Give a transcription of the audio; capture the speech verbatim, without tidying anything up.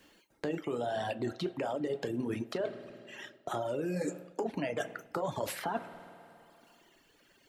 tức là được giúp đỡ để tự nguyện chết. Ở Úc này đó có hợp pháp